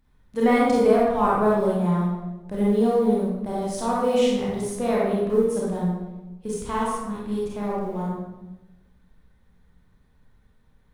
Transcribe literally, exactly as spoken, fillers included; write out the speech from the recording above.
The men did their part readily now, but Emil knew that if starvation and despair made brutes of them, his task might be a terrible one.